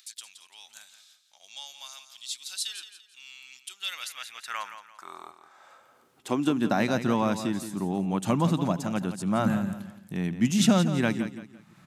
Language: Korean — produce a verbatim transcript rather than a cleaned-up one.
정도로 네. 어마어마한 분이시고 사실 음, 좀 전에 말씀하신 것처럼 그 점점 이제 나이가 들어가실수록 뭐 젊어서도 마찬가지였지만 네. 예, 뮤지션이라기